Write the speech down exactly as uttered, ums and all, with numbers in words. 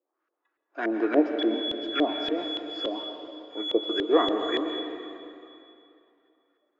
And the next two is grazie, so we go to the grammar page.